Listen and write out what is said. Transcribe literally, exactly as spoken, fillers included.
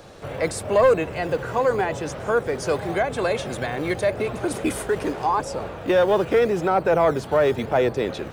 exploded, and the color match is perfect. So congratulations, man. Your technique must be freaking awesome. Yeah, well, the candy's not that hard to spray if you pay attention.